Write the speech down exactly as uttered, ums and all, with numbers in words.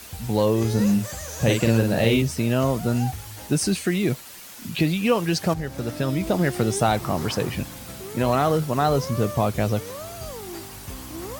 blows and taking it in the A's, you know, then this is for you. Because you don't just come here for the film, you come here for the side conversation. You know, when I, li- when I listen to a podcast like